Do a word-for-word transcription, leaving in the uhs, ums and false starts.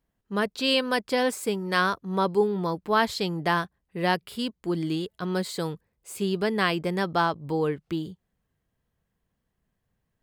ꯃꯆꯦ ꯃꯆꯜꯁꯤꯡꯅ ꯃꯕꯨꯡ ꯃꯧꯄ꯭ꯋꯥꯁꯤꯡꯗ ꯔꯈꯤ ꯄꯨꯜꯂꯤ ꯑꯃꯁꯨꯡ ꯁꯤꯕ ꯅꯥꯏꯗꯅꯕ ꯕꯣꯔ ꯄꯤ꯫